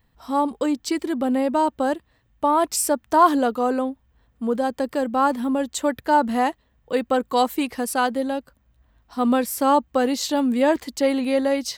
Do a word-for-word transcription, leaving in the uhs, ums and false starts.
हम ओहि चित्र बनयबा पर पाँच सप्ताह लगौलहुँ मुदा तकर बाद हमर छोटका भाय ओहि पर कॉफी खसा देलक। हमर सब परिश्रम व्यर्थ चलि गेल अछि।